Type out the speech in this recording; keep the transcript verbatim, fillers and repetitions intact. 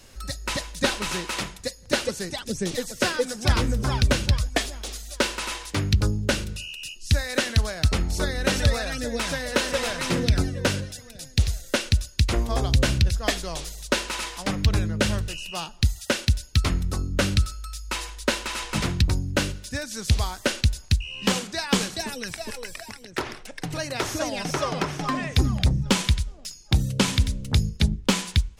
That was it. That was it. That was it. It's time to rock. Say it anywhere. Say it anywhere. Say it anywhere. Hold on. It's gonna go. I want to put it in a perfect spot. This is the spot. Yo, Dallas. Dallas. Dallas. Play that song. Play that song. Hey.